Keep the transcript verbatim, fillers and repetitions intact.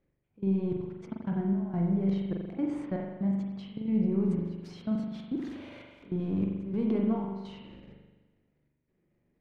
Et obtient par un an à l'I H E S, l'Institut des hautes études scientifiques. Et vous avez également reçu